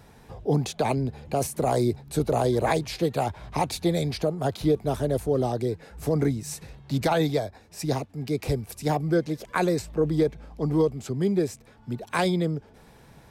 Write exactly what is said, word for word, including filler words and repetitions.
Und dann das drei zu drei. Reitstetter hat den Endstand markiert nach einer Vorlage von Ries. Die Gallier, sie hatten gekämpft. Sie haben wirklich alles probiert und wurden zumindest mit einem